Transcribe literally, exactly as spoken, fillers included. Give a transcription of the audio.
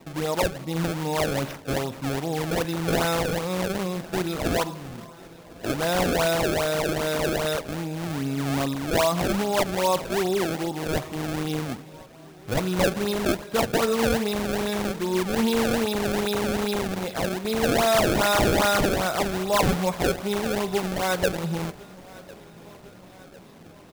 بربهم ويستغفرون لمن في الأرض ألا إن الله هو الغفور الرحيم والذين اتخذوا من دونه أولياء الله حفيظ عليهم